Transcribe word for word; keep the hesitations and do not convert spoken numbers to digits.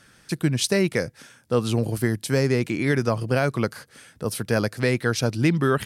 te kunnen steken. Dat is ongeveer twee weken eerder dan gebruikelijk. Dat vertellen kwekers uit Limburg